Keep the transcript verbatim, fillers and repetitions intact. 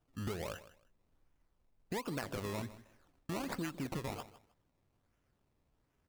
Lore. Welcome back, everyone. Last week we took off